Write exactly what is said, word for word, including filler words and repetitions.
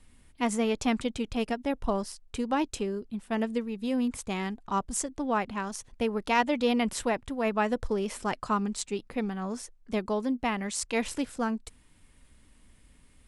As they attempted to take up their posts, two by two, in front of the reviewing stand opposite the White House, they were gathered in and swept away by the police like common street criminals, their golden banners scarcely flung to